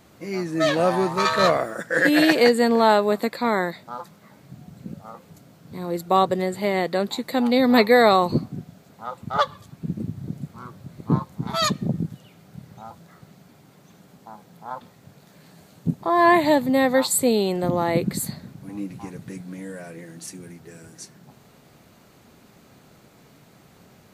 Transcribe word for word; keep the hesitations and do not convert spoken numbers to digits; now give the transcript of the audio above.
He's in love with the car. He is in love with the car. Now he's bobbing his head. Don't you come near my girl. I have never seen the likes. We need to get a big mirror out here and see what he does.